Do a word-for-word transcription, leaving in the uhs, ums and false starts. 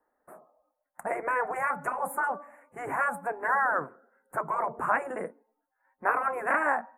Amen. We have Joseph. He has the nerve to go to Pilate. Not only that,